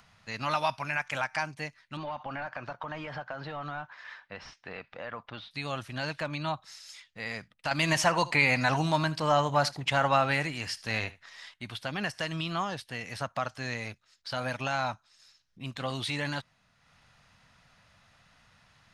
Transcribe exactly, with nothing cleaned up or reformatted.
de no la voy a poner a que la cante, no me voy a poner a cantar con ella esa canción, ¿verdad? Este, pero pues digo, al final del camino eh, también es algo que en algún momento dado va a escuchar, va a ver y este, y pues también está en mí, ¿no? Este, esa parte de saberla introducir en